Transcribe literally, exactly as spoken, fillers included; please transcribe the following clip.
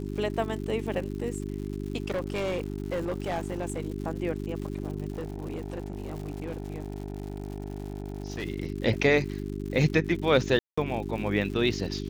completamente diferentes, y creo que es lo que hace la serie tan divertida, porque realmente es muy entretenida, muy divertida. Sí, es que este tipo de series, como, como bien tú dices,